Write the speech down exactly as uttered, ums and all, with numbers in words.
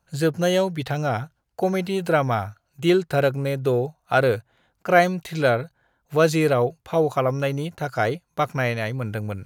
जोबनायाव बिथाङा कमेडी-ड्रामा दिल धड़कने दो आरो क्राइम थ्रिलार वजीरआव फाव खालामनायनि थाखाय बाखनायनाय मोनदोंमोन।